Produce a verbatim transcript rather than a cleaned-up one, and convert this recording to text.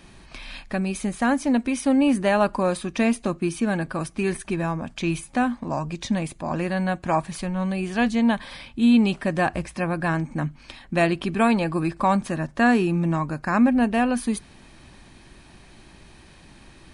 Camille Saint-Saëns je napisao niz dela koja su često opisivana kao stilski veoma čista, logična, ispolirana, profesionalno izrađena i nikada ekstravagantna. Veliki broj njegovih koncerata i mnoga kamerna dela su